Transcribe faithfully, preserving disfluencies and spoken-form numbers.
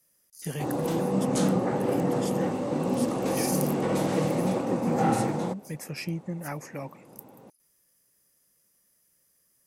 Die Regulierungsmethoden des Verfahrenskommissions beginnen mit der Diskussion mit verschiedenen Auflagen.